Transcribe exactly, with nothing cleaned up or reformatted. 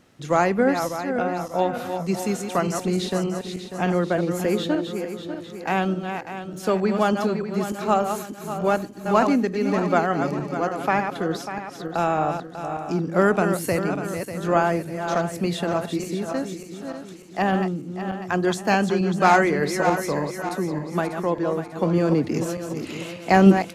drivers uh, of disease transmission and urbanization. And so we want to discuss what, what in the built environment, what factors uh, in urban settings drive transmission of diseases, and understanding barriers also to microbial communities. And